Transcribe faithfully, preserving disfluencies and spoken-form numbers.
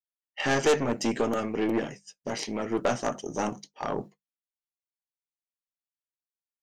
Hefyd mae digon o amrywiaeth, felly mae rhywbeth at ddant pawb.